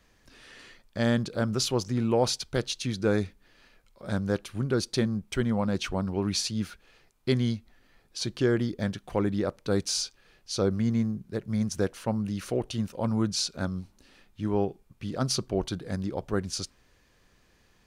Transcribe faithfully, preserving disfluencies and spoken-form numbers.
And um, this was the last Patch Tuesday um, that Windows ten twenty-one H one will receive any security and quality updates. So meaning that means that from the fourteenth onwards, um, you will be unsupported and the operating system